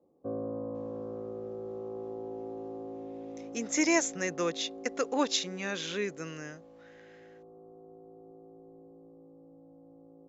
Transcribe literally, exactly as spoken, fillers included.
Интересная дочь, это очень неожиданно.